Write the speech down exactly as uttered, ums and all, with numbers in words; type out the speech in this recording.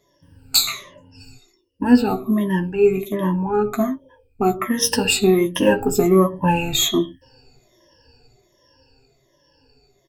Mwezi wa kumi na mbili kila mwaka Wakristo husherehekea kuzaliwa kwa Yesu.